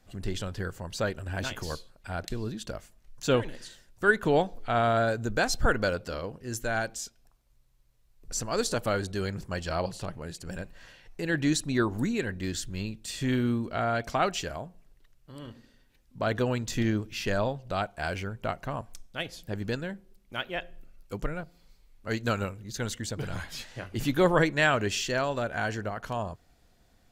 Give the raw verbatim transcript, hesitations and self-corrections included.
documentation on the Terraform site on HashiCorp nice. uh, to be able to do stuff. So very, nice. very cool. Uh, the best part about it, though, is that some other stuff I was doing with my job, I'll talk about in just a minute, introduced me or reintroduced me to uh, Cloud Shell mm. by going to shell dot azure dot com. Nice. Have you been there? Not yet. Open it up. Oh, no, no, he's going to screw something up. yeah. If you go right now to shell dot azure dot com,